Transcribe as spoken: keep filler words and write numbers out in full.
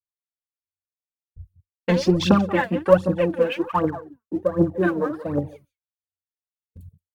El sinsonte agitóse dentro de su jaula, interrumpiendo el silencio.